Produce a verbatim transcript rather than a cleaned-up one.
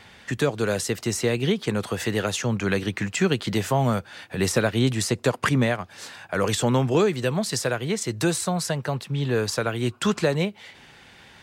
de la C F T C Agri, qui est notre fédération de l'agriculture et qui défend les salariés du secteur primaire. Alors ils sont nombreux, évidemment, ces salariés, c'est deux cent cinquante mille salariés toute l'année.